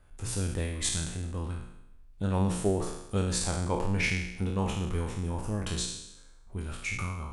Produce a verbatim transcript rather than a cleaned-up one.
the third day we spent in the building, and on the fourth, Ernest having got permission and an automobile from the authorities, we left Chicago.